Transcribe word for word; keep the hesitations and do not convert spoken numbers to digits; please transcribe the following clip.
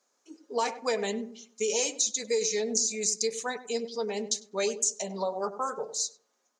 Like women, the age divisions use different implement weights and lower hurdles.